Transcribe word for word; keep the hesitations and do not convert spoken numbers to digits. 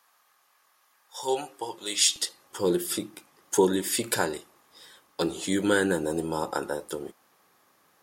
Home published prolific, prolifically on human and animal anatomy.